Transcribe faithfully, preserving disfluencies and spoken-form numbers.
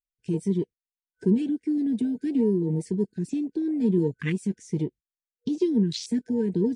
削る。クメル峡の浄化流を結ぶ河川トンネルを開削する。以上の施策は同